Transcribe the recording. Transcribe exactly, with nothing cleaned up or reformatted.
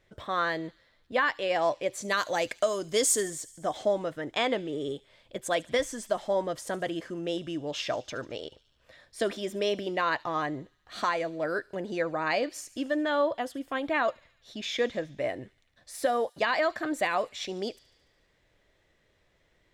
upon Yael, it's not like, oh, this is the home of an enemy. It's like, this is the home of somebody who maybe will shelter me. So he's maybe not on high alert when he arrives, even though, as we find out, he should have been. So Yael comes out. She meets